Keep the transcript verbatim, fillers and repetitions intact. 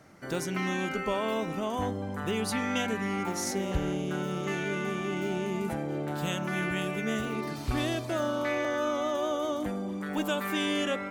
Doesn't move the ball at all. There's humanity to save. Can we really make a ripple with our feet up?